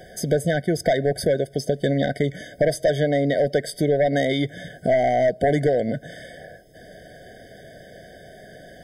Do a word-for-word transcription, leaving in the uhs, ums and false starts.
Bez nějakého skyboxu je to v podstatě jenom nějaký roztažený, neotexturovaný uh, polygon.